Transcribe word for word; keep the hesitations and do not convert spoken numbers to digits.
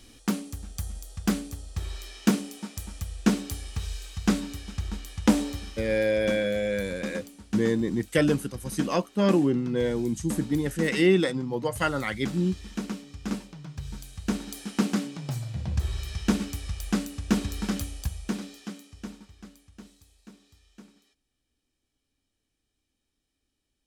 آه نتكلم في تفاصيل اكتر ون... ونشوف الدنيا فيها ايه، لان الموضوع فعلا عاجبني.